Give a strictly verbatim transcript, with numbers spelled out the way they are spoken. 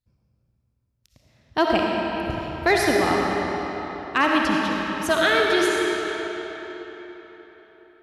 Okay, first of all, I'm a teacher, so I'm just